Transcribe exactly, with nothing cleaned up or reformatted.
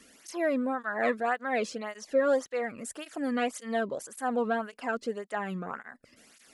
Hearing murmur of admiration at his fearless bearing, escaped from the knights and nobles assembled round the couch of the dying monarch.